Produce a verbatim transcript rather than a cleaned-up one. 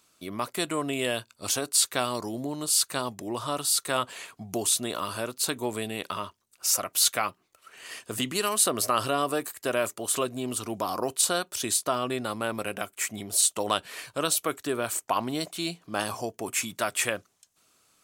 Makedonie, Řecka, Rumunska, Bulharska, Bosny a Hercegoviny a Srbska. Vybíral jsem z nahrávek, které v posledním zhruba roce přistály na mém redakčním stole, respektive v paměti mého počítače.